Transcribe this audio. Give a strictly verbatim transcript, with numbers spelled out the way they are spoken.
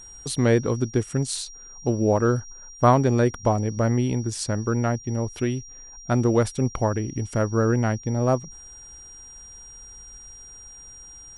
was made of the difference of water found in Lake Bonney by me in December nineteen oh three and the Western Party in February nineteen eleven.